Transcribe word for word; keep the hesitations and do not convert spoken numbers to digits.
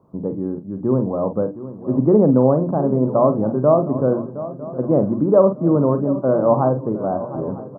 that you're you're doing well, but is it getting annoying kind of being thought as the underdog? Because, again, you beat L S U and Oregon, or Ohio State last year.